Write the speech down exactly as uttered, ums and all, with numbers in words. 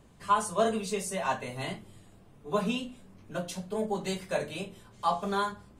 खास वर्ग विशेष से आते हैं, वही नक्षत्रों को देख करके अपना